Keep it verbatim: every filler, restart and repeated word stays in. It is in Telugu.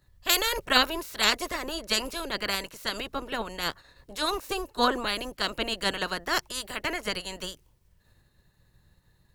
హెనాన్ ప్రావిన్స్ రాజధాని జెంగ్జౌ నగరానికి సమీపంలో ఉన్న జోంగ్సింగ్ కోల్ మైనింగ్ కంపెనీ గనుల వద్ద ఈ ఘటన జరిగింది.